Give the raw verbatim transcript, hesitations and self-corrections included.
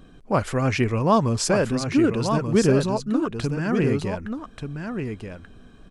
What Fra Girolamo said is good, as that widows ought not to marry again.